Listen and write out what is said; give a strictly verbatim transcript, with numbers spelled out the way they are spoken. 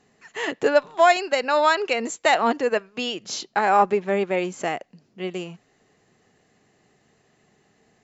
to the point that no one can step onto the beach, I- I'll be very, very sad, really.